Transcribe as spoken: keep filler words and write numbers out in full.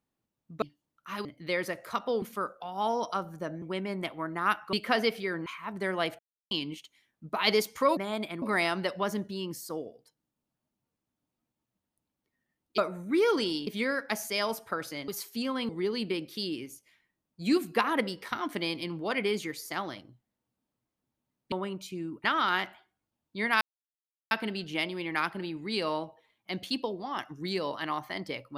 But I there's a couple for all of the women that were not because if you're have their life changed by this program and program that wasn't being sold. But really, if you're a salesperson who's feeling really big keys, you've got to be confident in what it is you're selling. Going to not, you're not, not going to be genuine. You're not going to be real. And people want real and authentic.